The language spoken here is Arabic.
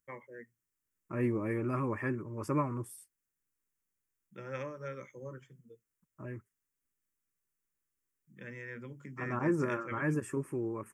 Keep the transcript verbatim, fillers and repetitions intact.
أو حاجة. ايوه ايوه، لا هو حلو، هو سبعة ونص. ده اه لا لا، حوار الفيلم ده. ايوه. يعني ده ممكن ده انا عايز ينزل انا يتعمل عايز له. اشوفه.